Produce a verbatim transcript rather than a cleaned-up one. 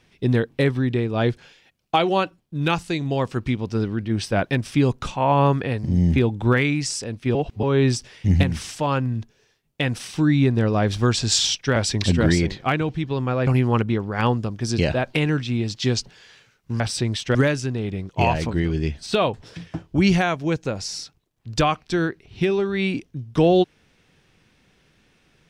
in their everyday life. I want nothing more for people to reduce that and feel calm and mm. feel grace and feel poised mm-hmm. and fun and free in their lives versus stressing, stressing. Agreed. I know people in my life don't even want to be around them because yeah. that energy is just resting, stress, resonating yeah, off of I agree them. with you. So we have with us Doctor Hillary Gold.